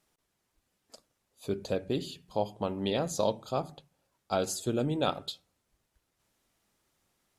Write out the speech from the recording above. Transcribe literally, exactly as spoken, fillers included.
Für Teppich braucht man mehr Saugkraft als für Laminat.